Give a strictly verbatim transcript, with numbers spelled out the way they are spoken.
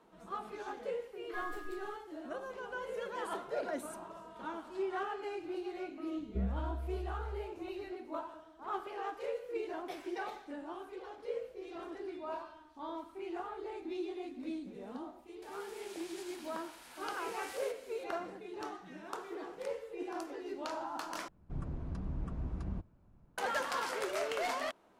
Non, non, non, non, tu restes, tu restes. Enfilant l'aiguille et l'aiguille, enfilant l'aiguille du bois, enfilant tu filante, filante, enfilant tu filante du bois, enfilant l'aiguille et l'aiguille, enfilant l'aiguille du bois, enfilant tu filante, filante, enfilant tu filante du bois.